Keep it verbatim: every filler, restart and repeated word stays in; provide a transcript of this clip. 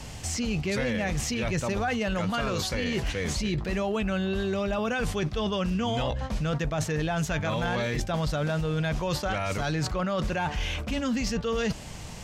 Sí, que sí, vengan, sí, que se vayan los malos, sí, sí, sí, sí, pero bueno, lo laboral fue todo no, no, no te pases de lanza, carnal, no, estamos hablando de una cosa, claro. Sales con otra. ¿Qué nos dice todo esto?